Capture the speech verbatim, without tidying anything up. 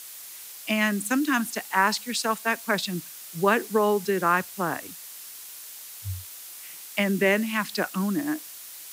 And sometimes to ask yourself that question, what role did I play? And then have to own it